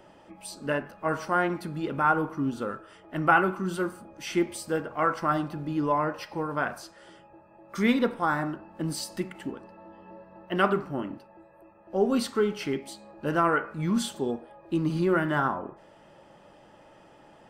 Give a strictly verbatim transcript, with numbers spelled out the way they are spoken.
that are trying to be a battle cruiser, and battle cruiser ships that are trying to be large corvettes. Create a plan and stick to it. Another point, always create ships that are useful in here and now.